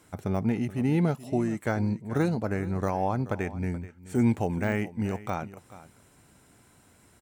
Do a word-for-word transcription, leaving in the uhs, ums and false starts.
ครับสำหรับใน อี พี นี้มาคุยกันเรื่องประเด็นร้อนประเด็นหนึ่งซึ่งผมได้มีโอกาส